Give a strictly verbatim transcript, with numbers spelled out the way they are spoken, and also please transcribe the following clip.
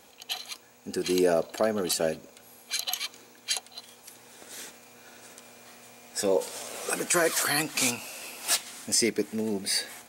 into the uh, primary side. So let me try cranking and see if it moves.